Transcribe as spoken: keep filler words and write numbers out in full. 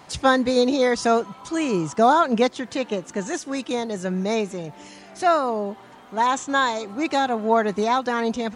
It's fun being here, so please go out and get your tickets because this weekend is amazing. So last night we got awarded, the Al Downing Tampa